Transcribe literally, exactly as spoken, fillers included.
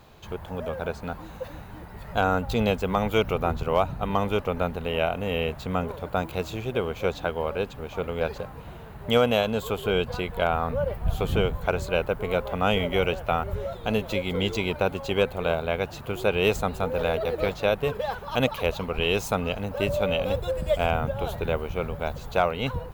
통도 가르스나 아 직내제 망조 조단 지로와 망조 조단들이야 네 지만 독단 개시시대 보셔 차고래 보셔로야지 니원에 네 소소 지가 소소 가르스라다 비가 도나 연결했다 아니 지기 미지기 다들 집에 돌아야 내가 치투서를 삼산들에게 펼쳐야 돼 아니 개심을 삼네 아니 대천에 아니 아 도스들에 보셔로가 자리